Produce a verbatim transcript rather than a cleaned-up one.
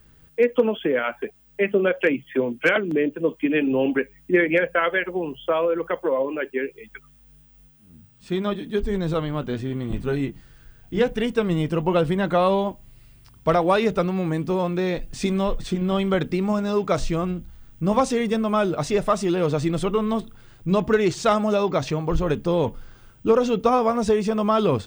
Esto no se hace, esto es una traición, realmente no tiene nombre y deberían estar avergonzados de lo que aprobaron ayer ellos. Sí, no, yo, yo estoy en esa misma tesis, ministro, y, y es triste, ministro, porque al fin y al cabo Paraguay está en un momento donde si no, si no invertimos en educación nos va a seguir yendo mal, así de fácil, ¿eh? O sea, si nosotros no, no priorizamos la educación por sobre todo, los resultados van a seguir siendo malos.